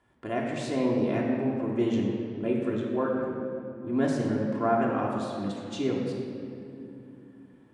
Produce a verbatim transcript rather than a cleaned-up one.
But after seeing the admirable provision made for his workmen, we must enter the private office of Mister Childs.